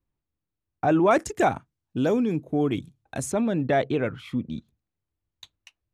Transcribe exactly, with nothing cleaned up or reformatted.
Alwatika launin kore a saman da'irar shuɗi.